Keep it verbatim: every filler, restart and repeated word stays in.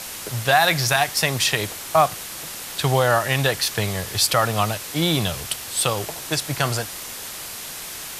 that exact same shape up to where our index finger is starting on an E note. So this becomes an